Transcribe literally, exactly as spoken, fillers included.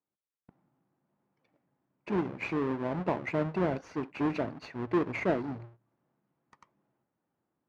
这也是王宝山第二次执掌球队的帅印。